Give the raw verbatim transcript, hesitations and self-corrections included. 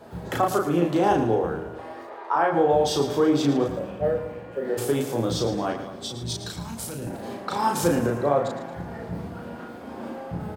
Comfort me again, Lord. I will also praise you with the heart for your faithfulness, O my God. So he's confident, confident of God's